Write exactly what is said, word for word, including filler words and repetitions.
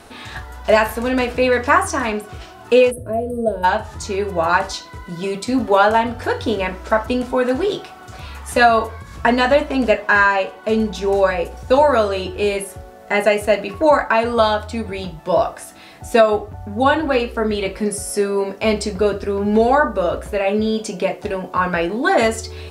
That's one of my favorite pastimes, is I love to watch YouTube while I'm cooking and prepping for the week. So another thing that I enjoy thoroughly is, as I said before, I love to read books. So one way for me to consume and to go through more books that I need to get through on my list